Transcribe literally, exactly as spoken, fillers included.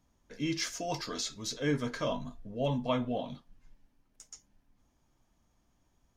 Each fortress was overcome one by one.